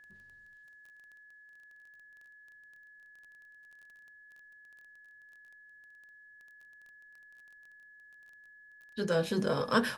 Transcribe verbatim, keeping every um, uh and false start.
是的，是的啊，